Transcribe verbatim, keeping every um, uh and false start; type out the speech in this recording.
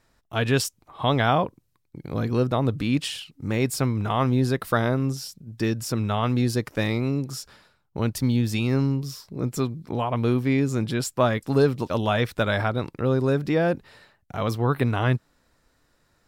I just hung out, like lived on the beach, made some non-music friends, did some non-music things, went to museums, went to a lot of movies, and just like lived a life that I hadn't really lived yet. I was working nine